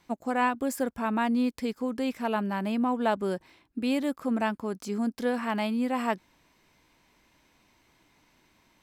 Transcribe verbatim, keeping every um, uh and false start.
नखरा बोसोरफामानि थैखौ दै खालामनानै मावब्लाबो बे रोखोम रांखौ दिहुत्रो हानायनि राहा